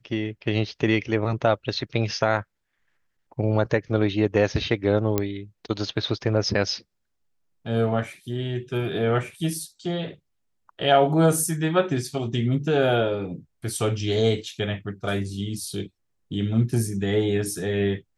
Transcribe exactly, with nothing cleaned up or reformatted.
que, que a gente teria que levantar para se pensar com uma tecnologia dessa chegando e todas as pessoas tendo acesso. É, Eu acho que t- eu acho que isso que é, é algo a se debater. Você falou, tem muita pessoal de ética, né, por trás disso e muitas ideias. É,